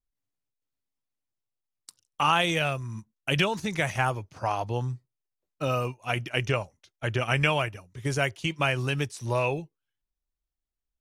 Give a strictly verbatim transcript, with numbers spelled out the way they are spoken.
I um I don't think I have a problem. Uh, I I don't. I don't. I know I don't because I keep my limits low.